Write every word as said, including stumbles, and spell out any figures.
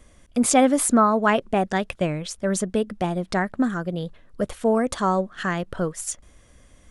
Instead of a small white bed like theirs, there was a big bed of dark mahogany with four tall, high posts.